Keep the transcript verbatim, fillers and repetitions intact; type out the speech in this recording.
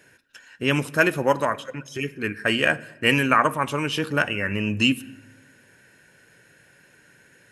هي مختلفة برضو عن شرم الشيخ للحقيقة، لأن اللي أعرفه عن شرم الشيخ لا يعني نضيف.